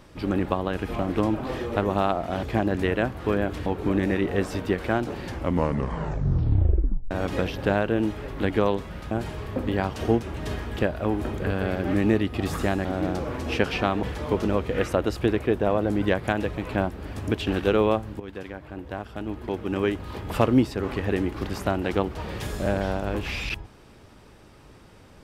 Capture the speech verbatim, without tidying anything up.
جمهوری باڵای ڕفراندۆم هەروەها کانە لێرە بۆیە ئۆکوونێنەری ئێزیدیەکان ئەمانە بەشدارن لەگەڵ یاقوب کە ئەو نوێنەری کریسیانە شێخ شامۆ کۆبنەوە کە ئێستا دەست پێ دەکرێت داوا لە میدیاکان دەکەن کە بچنە دەرەوە بۆی دەرگاکان داخەن و کۆبنەوەی فەرمی سەرۆکی هەرێمی کوردستان لەگەڵ